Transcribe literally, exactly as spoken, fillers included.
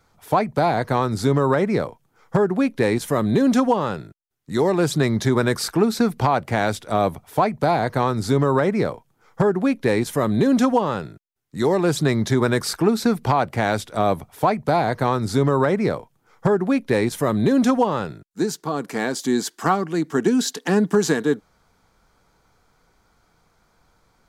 Fight Back on Zoomer Radio. Heard weekdays from noon to one. You're listening to an exclusive podcast of Fight Back on Zoomer Radio. Heard weekdays from noon to one. You're listening to an exclusive podcast of Fight Back on Zoomer Radio. Heard weekdays from noon to one. This podcast is proudly produced and presented